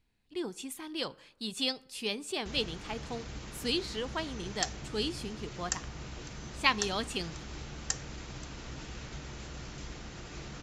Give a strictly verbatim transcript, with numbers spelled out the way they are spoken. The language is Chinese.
六七三六已经全线为您开通，随时欢迎您的垂询与拨打。下面有请